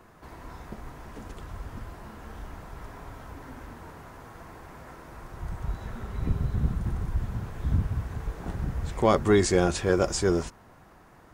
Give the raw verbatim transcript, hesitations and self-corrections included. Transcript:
It's quite breezy out here, that's the other thing.